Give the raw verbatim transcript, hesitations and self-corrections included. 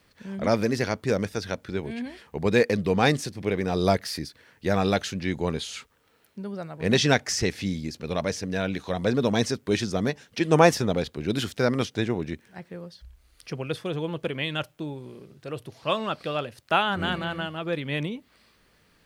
Mm-hmm. Αλλά αν δεν είσαι happy, θα μέσα είσαι happy. Mm-hmm. Οπότε εν το mindset που πρέπει να αλλάξεις για να αλλάξουν και οι εικόνες σου. Δεν έχει να ξεφύγεις με το να πάει σε μια άλλη χώρα. Να πάει με το mindset που έχεις δάμε και το mindset να πάει από εκεί. Ότι σου φταίει να σου φταίει από εκεί. Ακριβώς. Και πολλές φορές ο κόσμος περιμένει να έρθει τέλος του χρόνου, να πιω τα λεφτά, να, να, να, να περιμένει.